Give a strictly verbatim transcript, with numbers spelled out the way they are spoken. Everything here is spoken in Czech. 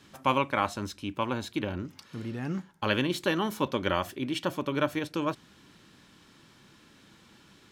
Pavel Krásenský. Pavle, hezký den. Dobrý den. Ale vy nejste jenom fotograf, i když ta fotografie z toho vás...